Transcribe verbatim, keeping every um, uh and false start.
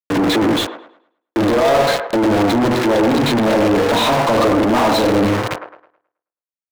إدراك الموجود لا يمكن أن يتحقق بمعزل